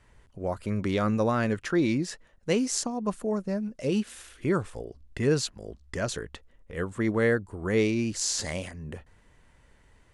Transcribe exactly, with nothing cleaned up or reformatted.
Walking beyond the line of trees, they saw before them a fearful, dismal desert, everywhere gray sand.